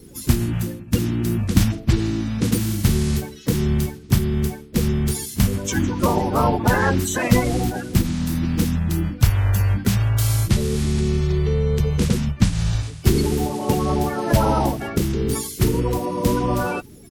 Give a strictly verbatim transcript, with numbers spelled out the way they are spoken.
To go romancing.